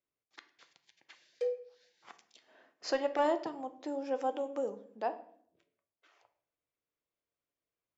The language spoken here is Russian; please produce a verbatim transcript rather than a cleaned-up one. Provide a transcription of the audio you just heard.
Судя по этому, ты уже в аду был, да?